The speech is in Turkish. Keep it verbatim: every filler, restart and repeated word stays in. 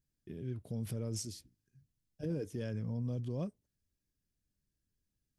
e, konferansı. Evet, yani onlar doğal.